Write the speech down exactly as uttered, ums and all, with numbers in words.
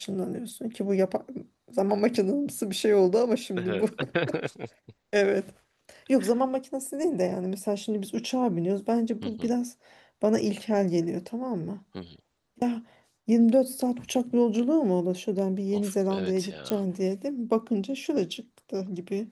ışınlanıyorsun ki bu yapa zaman makinesi bir şey oldu ama şimdi bu evet. Yok, zaman makinesi değil de yani mesela şimdi biz uçağa biniyoruz. Bence Hı bu hı, biraz bana ilkel geliyor, tamam mı? hı hı. Ya yirmi dört saat uçak yolculuğu mu olur? Şuradan bir Yeni Of, Zelanda'ya evet ya. gideceğim diye değil mi? Bakınca şuracıkta gibi.